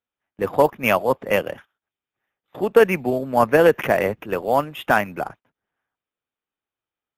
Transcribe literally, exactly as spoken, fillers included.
לחוק ניירות ערך. זכות הדיבור מועברת כעת לרון שטיינבלט.